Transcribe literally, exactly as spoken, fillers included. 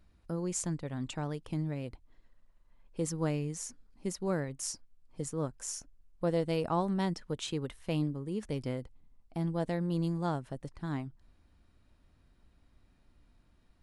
always centered on Charlie Kinraid. His ways, his words, his looks, whether they all meant what she would fain believe they did, and whether meaning love at the time.